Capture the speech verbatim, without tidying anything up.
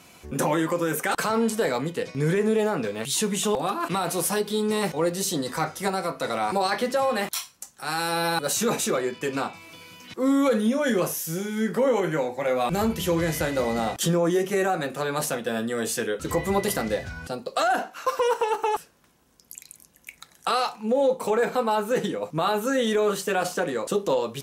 どういうことですか？缶自体が見て、濡れ濡れなんだよね。びしょびしょ。わまあちょっと最近ね、俺自身に活気がなかったから、もう開けちゃおうね。あー、シュワシュワ言ってんな。うーわ、匂いはすごい多いよ、これは。なんて表現したらいいんだろうな。昨日家系ラーメン食べましたみたいな匂いしてる。ちょ、コップ持ってきたんで、ちゃんと、ああ、もうこれはまずいよ。まずい色してらっしゃるよ。ちょっとびっ